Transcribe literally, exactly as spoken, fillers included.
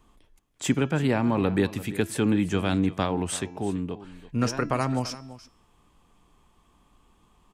Ci prepariamo alla beatificazione di Giovanni Paolo secondo. Nos preparamos